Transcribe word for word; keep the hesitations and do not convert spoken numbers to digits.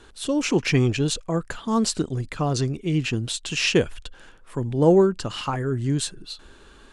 Social changes are constantly causing agents to shift from lower to higher uses.